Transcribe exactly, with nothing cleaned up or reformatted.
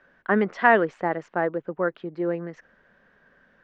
I'm entirely satisfied with the work you're doing, Miss